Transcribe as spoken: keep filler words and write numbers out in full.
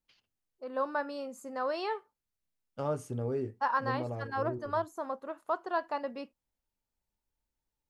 اللي هم مين؟ الثانوية؟ اه الثانوية لا انا اللي هم عشت، انا رحت العربية. مرسى مطروح فترة كانوا بي